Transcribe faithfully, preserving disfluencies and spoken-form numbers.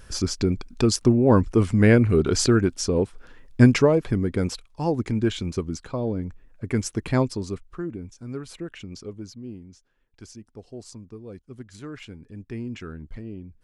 insistent does the warmth of manhood assert itself and drive him against all the conditions of his calling, against the counsels of prudence and the restrictions of his means, to seek the wholesome delight of exertion in danger and pain,